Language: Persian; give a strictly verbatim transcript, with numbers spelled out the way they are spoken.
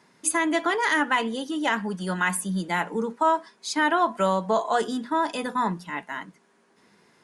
نویسندگان اولیهی یهودی و مسیحی در اروپا شراب را با آیینها ادغام کردند.